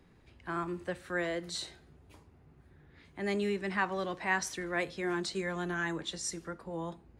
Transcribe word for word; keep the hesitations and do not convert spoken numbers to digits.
um, the fridge. And then you even have a little pass-through right here onto your lanai, which is super cool.